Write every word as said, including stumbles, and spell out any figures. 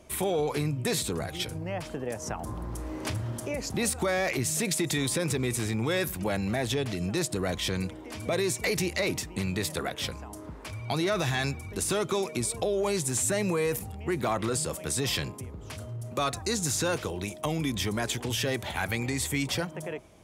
four in this direction. Nesta direção. This square is sixty-two centimeters in width when measured in this direction, but is eighty-eight in this direction. On the other hand, the circle is always the same width regardless of position. But is the circle the only geometrical shape having this feature?